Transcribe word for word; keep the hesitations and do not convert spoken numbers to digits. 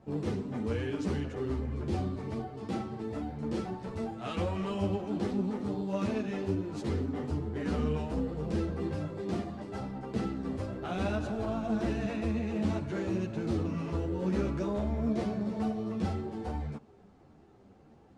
always be true. I don't know what it is to be alone. That's why I dread to know you're gone.